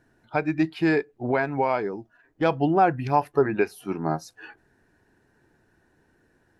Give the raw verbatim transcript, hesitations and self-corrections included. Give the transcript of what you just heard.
Hadi de ki When While. Ya bunlar bir hafta bile sürmez.